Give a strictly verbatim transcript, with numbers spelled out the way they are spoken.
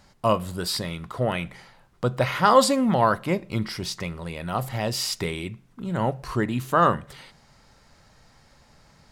of the same coin. But the housing market, interestingly enough, has stayed, you know, pretty firm.